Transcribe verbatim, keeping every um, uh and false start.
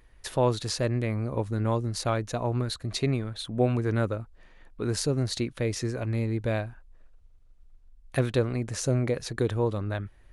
falls descending over the northern sides are almost continuous, one with another, but the southern steep faces are nearly bare. Evidently the sun gets a good hold on them.